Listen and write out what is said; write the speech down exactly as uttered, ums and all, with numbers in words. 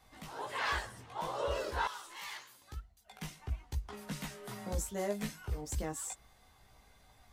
On se lève et on se casse.